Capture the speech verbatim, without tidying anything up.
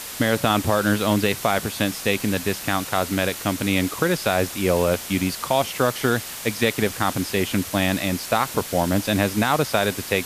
Marathon Partners owns a five percent stake in the discount cosmetic company and criticized E L F Beauty's cost structure, executive compensation plan, and stock performance, and has now decided to take